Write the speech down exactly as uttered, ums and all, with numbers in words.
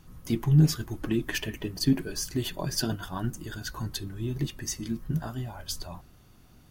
Die Bundesrepublik stellt den südöstlich äußeren Rand ihres kontinuierlich besiedelten Areals dar.